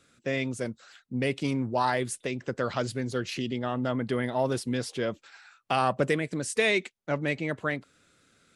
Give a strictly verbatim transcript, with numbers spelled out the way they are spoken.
things and making wives think that their husbands are cheating on them and doing all this mischief. Uh, but they make the mistake of making a prank